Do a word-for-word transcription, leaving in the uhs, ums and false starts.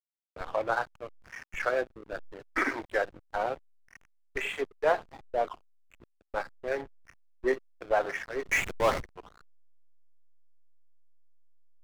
حالا حتی شاید دولت جدیدتر به شدت در مسکن یک روش‌های اشتباهی بود.